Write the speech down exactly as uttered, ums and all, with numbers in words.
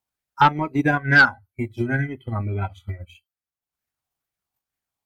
اما دیدم نه، هیچ جوره نمیتونم ببخشمش.